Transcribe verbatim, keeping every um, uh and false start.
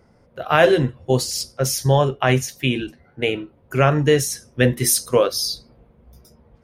The island hosts a small ice field named Grandes Ventisqueros.